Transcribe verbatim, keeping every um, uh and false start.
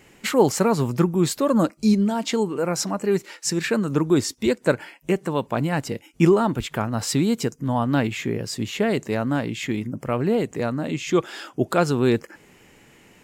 шел сразу в другую сторону и начал рассматривать совершенно другой спектр этого понятия. И лампочка, она светит, но она еще и освещает, и она еще и направляет, и она еще указывает